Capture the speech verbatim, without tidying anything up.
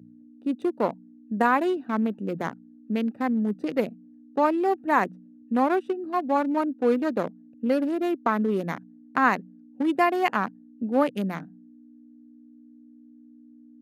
ᱠᱤᱪᱷᱩ ᱠᱚ ᱫᱟᱲᱮᱭ ᱦᱟᱢᱮᱴ ᱞᱮᱫᱟ, ᱢᱮᱱᱠᱷᱟᱱ ᱢᱩᱪᱟᱹᱫ ᱨᱮ ᱯᱚᱞᱞᱚᱵᱽ ᱨᱟᱡᱽ ᱱᱚᱨᱚᱥᱤᱝᱦᱚ ᱵᱚᱨᱢᱚᱱ ᱯᱳᱭᱞᱳ ᱫᱚ ᱞᱟᱹᱲᱦᱟᱹᱭ ᱨᱮᱭ ᱯᱟᱹᱰᱩᱭᱮᱱᱟ ᱟᱨ ᱦᱩᱭ ᱫᱟᱲᱮᱭᱟᱜᱼᱟ ᱜᱚᱡ ᱮᱱᱟ ᱾